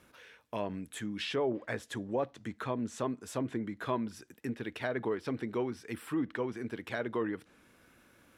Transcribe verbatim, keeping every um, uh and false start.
um, to show as to what becomes some something becomes into the category, something goes, a fruit goes into the category of